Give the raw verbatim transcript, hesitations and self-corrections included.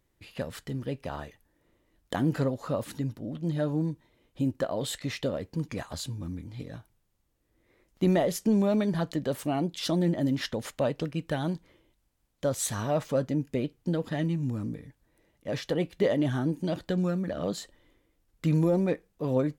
auf dem Regal. Dann kroch er auf dem Boden herum, hinter ausgestreuten Glasmurmeln her. Die meisten Murmeln hatte der Franz schon in einen Stoffbeutel getan, da sah er vor dem Bett noch eine Murmel. Er streckte eine Hand nach der Murmel aus, die Murmel rollte